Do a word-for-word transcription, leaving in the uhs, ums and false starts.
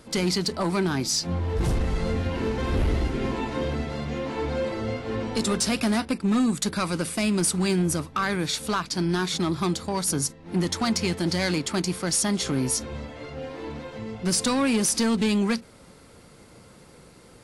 dated overnight. It would take an epic move to cover the famous wins of Irish flat and national hunt horses in the twentieth and early twenty-first centuries. The story is still being written.